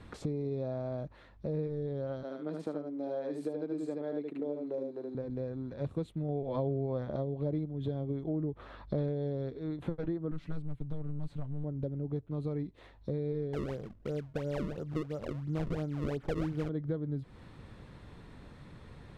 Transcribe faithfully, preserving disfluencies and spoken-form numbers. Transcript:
في آه آه مثلا اذا نادي الزمالك اللي هو خصمه او او غريمه زي ما بيقولوا آه فريق ملوش لازمه في الدوري المصري عموما، ده من وجهه نظري. آه مثلا فريق الزمالك ده بالنسبه